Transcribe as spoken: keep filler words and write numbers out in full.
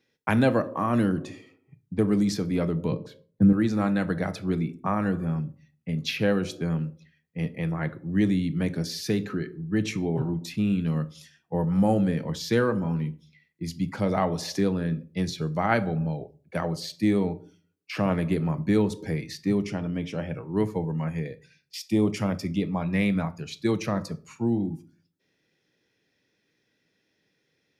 I never honored the release of the other books. And the reason I never got to really honor them and cherish them and, and like really make a sacred ritual or routine or or moment or ceremony is because I was still in, in survival mode. I was still trying to get my bills paid, still trying to make sure I had a roof over my head, still trying to get my name out there, still trying to prove